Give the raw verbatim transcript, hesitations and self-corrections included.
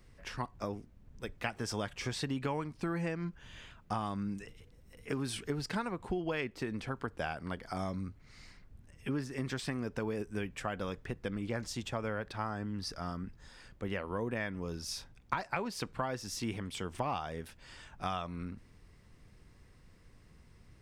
tr- uh, like got this electricity going through him. Um, it was it was kind of a cool way to interpret that, and like um, it was interesting that the way they tried to like pit them against each other at times. Um, but yeah, Rodan was. I, I was surprised to see him survive. Um,